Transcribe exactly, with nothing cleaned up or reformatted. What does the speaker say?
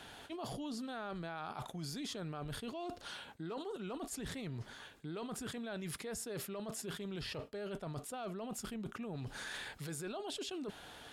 שבעים אחוז מה, מה-acquisition, מהמחירות, לא, לא מצליחים. לא מצליחים להניב כסף, לא מצליחים לשפר את המצב, לא מצליחים בכלום. וזה לא משהו שמדבר...